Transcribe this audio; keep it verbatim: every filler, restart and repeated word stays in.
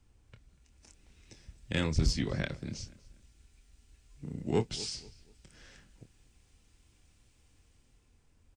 And let's just see what happens. Whoops.